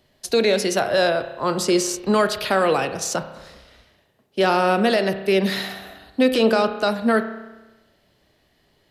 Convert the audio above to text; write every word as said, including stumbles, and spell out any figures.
Studion sisä ö, on siis North Carolinassa. Ja me lennettiin Nykin kautta North